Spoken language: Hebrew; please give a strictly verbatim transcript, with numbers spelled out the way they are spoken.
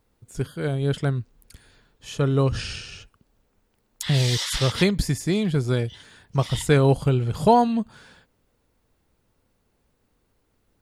צריך, יש להם שלוש צרכים בסיסיים, שזה מחסה אוכל וחום,